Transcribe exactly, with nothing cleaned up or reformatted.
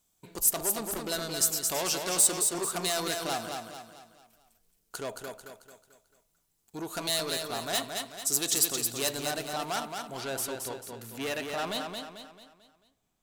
Podstawowym problemem jest to, że te osoby uruchamiają reklamę. Krok. Uruchamiają reklamę. Zazwyczaj jest to jedna reklama, może są to dwie reklamy.